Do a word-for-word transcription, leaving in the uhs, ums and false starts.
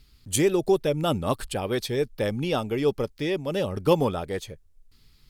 જે લોકો તેમના નખ ચાવે છે તેમની આંગળીઓ પ્રત્યે મને અણગમો લાગે છે.